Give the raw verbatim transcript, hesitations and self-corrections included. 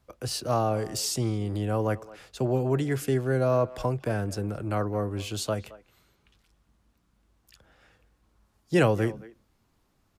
uh scene, you know, like, so what what are your favorite uh punk bands? And Nardwuar was just like, you know, they